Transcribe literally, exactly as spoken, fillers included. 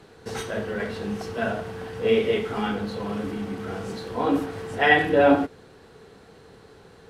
that directions, uh, A, A prime and so on, and B, B prime and so on. And uh,